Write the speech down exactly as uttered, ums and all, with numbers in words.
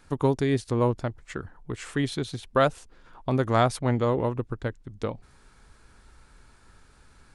Difficulty is the low temperature, which freezes his breath on the glass window of the protective dome.